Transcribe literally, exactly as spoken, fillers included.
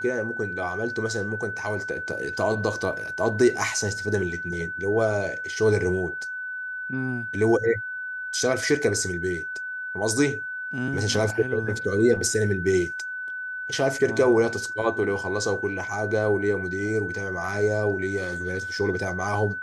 كده ممكن لو عملته مثلا ممكن تحاول ت- ت- تقضي تقضي احسن استفاده من الاثنين، اللي هو الشغل الريموت، امم. اللي هو ايه، تشتغل في شركه بس من البيت. فاهم قصدي؟ مثلا امم، شغال ده في شركه حلو مثلا ده. في السعوديه بس انا من البيت، شغال في شركه اه. وليا تاسكات وليا اخلصها وكل حاجه، وليا مدير وبيتابع معايا، وليا زملائي في الشغل بتابع معاهم.